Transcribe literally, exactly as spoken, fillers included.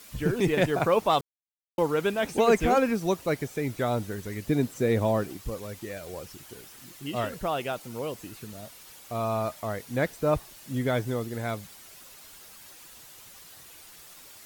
jersey yeah. as your profile. A ribbon next well, to it Well, it kind of just looked like a Saint John's jersey. Like, it didn't say Hardy, but, like, yeah, it was his jersey. He right. probably got some royalties from that. Uh, all right, next up, you guys knew I was going to have